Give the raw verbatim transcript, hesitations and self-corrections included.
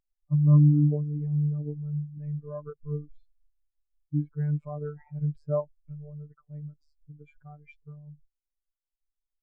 Among them was a young nobleman named Robert Bruce, whose grandfather had himself been one of the claimants to the Scottish throne.